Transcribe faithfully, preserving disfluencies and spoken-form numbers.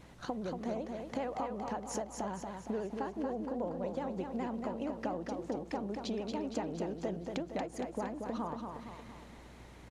Không những thế, theo ông Thạch Seta, người phát ngôn của Bộ Ngoại giao Việt Nam còn yêu cầu chính phủ Campuchia ngăn chặn biểu tình trước đại sứ quán của họ.